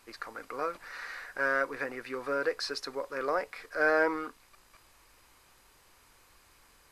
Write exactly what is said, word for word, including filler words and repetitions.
please comment below uh, with any of your verdicts as to what they like. Um,